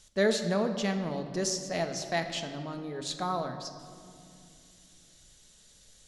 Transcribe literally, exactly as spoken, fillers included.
There's no general dissatisfaction among your scholars.